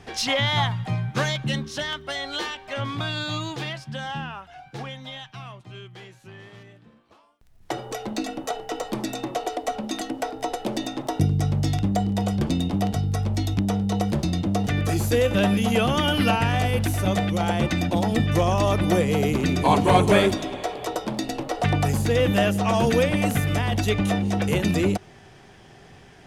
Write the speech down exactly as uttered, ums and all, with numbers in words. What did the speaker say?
Yeah, breaking champagne like a movie star when you're out to be seen. They say the neon lights are bright on Broadway. On Broadway. They say there's always magic in the